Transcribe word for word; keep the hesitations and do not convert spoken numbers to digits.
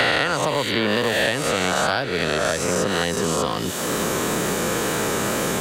And I'll also do middle fence on the side. We're going to do some lines on.